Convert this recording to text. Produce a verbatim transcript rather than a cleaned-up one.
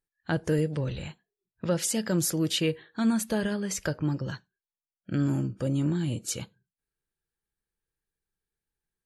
а то и более. Во всяком случае, она старалась как могла. «Ну, понимаете...»